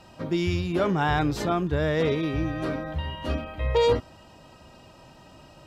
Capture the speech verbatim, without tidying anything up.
be a man someday.